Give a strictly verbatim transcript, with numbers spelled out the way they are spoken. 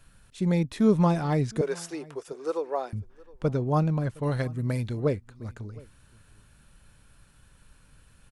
She made two of my eyes go to sleep with a little rhyme, but the one in my forehead remained awake, luckily.